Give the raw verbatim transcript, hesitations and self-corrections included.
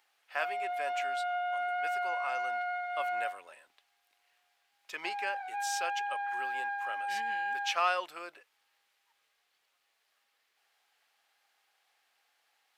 having adventures on the mythical island of Neverland. Tamika, it's such a brilliant premise. Mm-hmm. The childhood